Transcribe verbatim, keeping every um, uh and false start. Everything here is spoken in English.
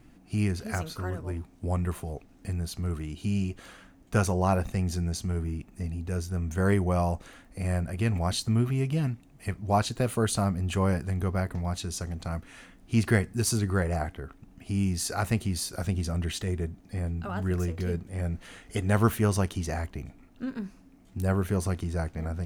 He is He's absolutely incredible. Wonderful in this movie. He does a lot of things in this movie, and he does them very well. And again, watch the movie again. If, watch it that first time, enjoy it, then go back and watch it a second time. He's great. This is a great actor. He's, I think he's, I think he's understated and oh, really so good. Too. And it never feels like he's acting. Mm-mm. Never feels like he's acting. I think